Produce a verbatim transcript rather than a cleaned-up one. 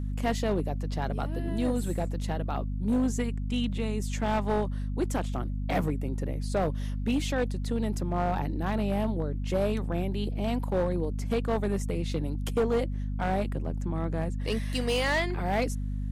Kesha. We got to chat about yes. the news. We got to chat about music, D Js, travel. We touched on everything today. So be sure to tune in tomorrow at nine a.m. where Jay, Randy, and Corey will take over the station and kill it. All right. Good luck tomorrow, guys. Thank you, man. All right.